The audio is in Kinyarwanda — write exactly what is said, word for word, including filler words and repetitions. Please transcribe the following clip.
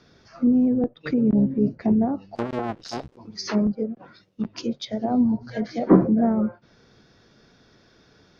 niba twiyumvikana kubaka urusengero mukicara mukajya inama